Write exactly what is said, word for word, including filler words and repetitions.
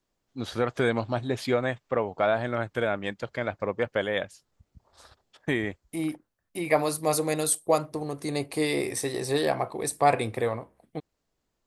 nosotros tenemos más lesiones provocadas en los entrenamientos que en las propias peleas. Sí, Y, y digamos más o menos cuánto uno tiene que, se, se llama como sparring, creo, ¿no?